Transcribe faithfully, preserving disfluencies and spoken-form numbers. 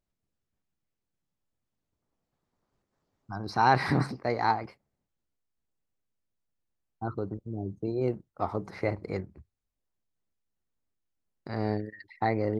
انا مش عارف أحط اي حاجة. اخد منها زيت واحط فيها تقل. أه الحاجة